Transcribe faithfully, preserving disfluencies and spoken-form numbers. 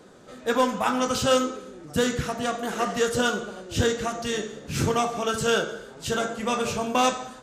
এবং বাংলাদেশের যেই খাতে আপনি হাত দিয়েছেন সেই খাতটি সোনা ফলেছে, সেটা কিভাবে সম্ভব?